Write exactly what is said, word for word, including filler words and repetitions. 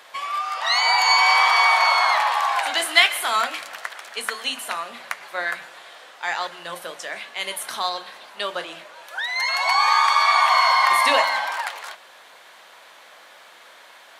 So this next song is the lead song for our album No Filter, and it's called Nobody. Let's do it.